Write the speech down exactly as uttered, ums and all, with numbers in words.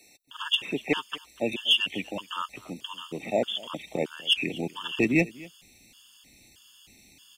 A gente tem contato com todas as rádios, nas quais eu seria.